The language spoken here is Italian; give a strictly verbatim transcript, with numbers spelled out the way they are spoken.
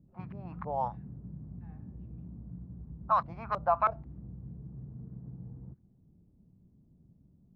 Ti dico. Eh, dimmi. No, ti dico da parte